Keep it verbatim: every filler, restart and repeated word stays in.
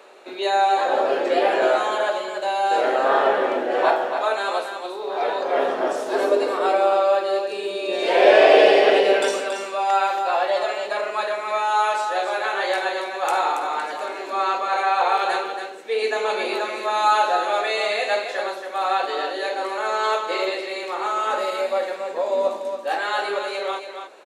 गणपति महाराज की